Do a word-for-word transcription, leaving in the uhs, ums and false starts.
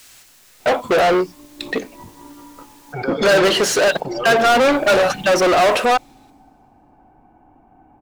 Auch hören. Welches äh, da gerade? Also hast du da so einen Autor?